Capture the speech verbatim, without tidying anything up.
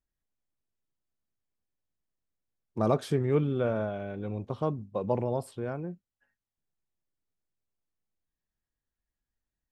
مالكش ميول آه، لمنتخب بره مصر يعني؟